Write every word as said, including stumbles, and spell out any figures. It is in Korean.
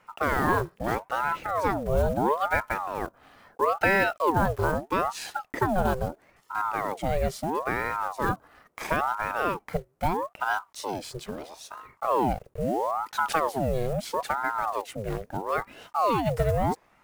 자, 모여놓으니까 이만 가운데 큰 거라도 만들어줘야겠습니다. 자, 그때 같이 신청하셨어요. 김창수님 신청한 거 준비할 거고요. 예, 그러면